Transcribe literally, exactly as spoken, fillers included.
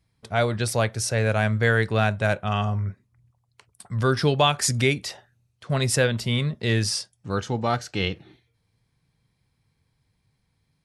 I would just like to say that I'm very glad that um, VirtualBox Gate twenty seventeen is... VirtualBox Gate.